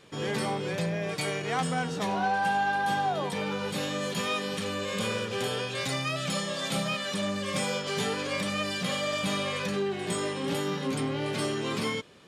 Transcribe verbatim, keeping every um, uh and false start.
Le grande feria personne.